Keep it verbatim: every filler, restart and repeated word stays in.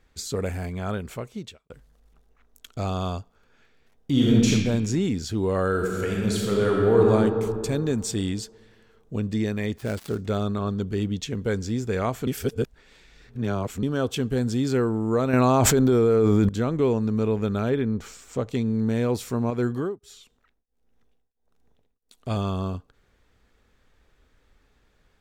sort of hang out and fuck each other. Uh, even chimpanzees, who are famous for their warlike tendencies, when D N A tests are done on the baby chimpanzees, they often fit it. Now, female chimpanzees are running off into the, the jungle in the middle of the night and fucking males from other groups. Uh,